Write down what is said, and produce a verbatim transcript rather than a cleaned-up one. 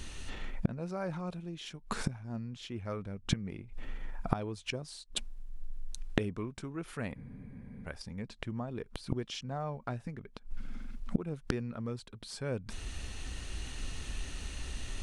And as I heartily shook the hand she held out to me, I was just able to refrain, pressing it to my lips, which, now I think of it, would have been a most absurd